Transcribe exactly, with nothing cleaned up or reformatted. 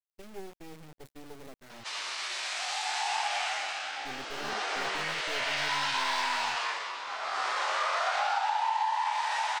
tengo que es imposible que la cague. Y le tengo que poner una